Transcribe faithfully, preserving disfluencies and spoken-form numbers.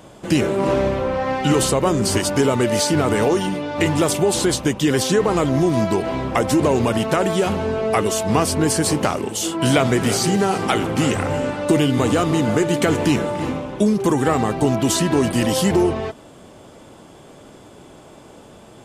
Los avances de la medicina de hoy en las voces de quienes llevan al mundo ayuda humanitaria a los más necesitados. La medicina al día con el Miami Medical Team, un programa conducido y dirigido